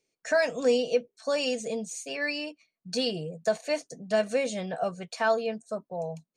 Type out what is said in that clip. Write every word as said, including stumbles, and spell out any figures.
Currently it plays in Serie D, the fifth division of Italian football.